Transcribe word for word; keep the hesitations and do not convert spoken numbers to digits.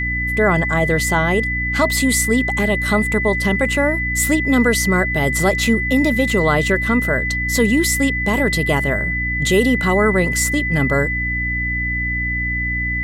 on either side helps you sleep at a comfortable temperature, Sleep Number smart beds let you individualize your comfort so you sleep better together. J D Power ranks Sleep Number